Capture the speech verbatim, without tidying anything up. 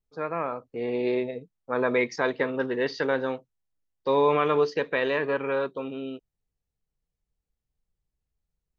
रहा था कि मतलब एक साल के अंदर विदेश चला जाऊं। तो मतलब उसके पहले अगर तुम